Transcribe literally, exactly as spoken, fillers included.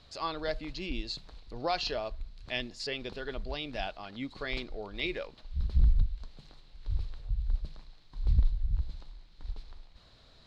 on refugees, Russia, and saying that they're going to blame that on Ukraine or NATO.